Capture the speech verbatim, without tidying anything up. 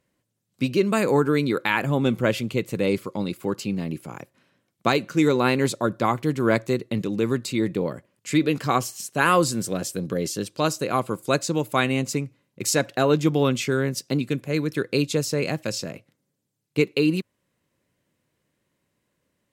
Begin by ordering your at-home impression kit today for only fourteen ninety-five dollars. Bite Clear aligners are doctor-directed and delivered to your door. Treatment costs thousands less than braces, plus they offer flexible financing, accept eligible insurance, and you can pay with your H S A F S A. Get eighty